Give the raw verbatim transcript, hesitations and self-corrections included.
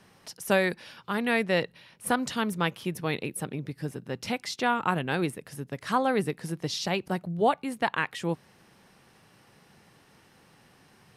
So I know that sometimes my kids won't eat something because of the texture. I don't know. Is it because of the colour? Is it because of the shape? Like, what is the actual...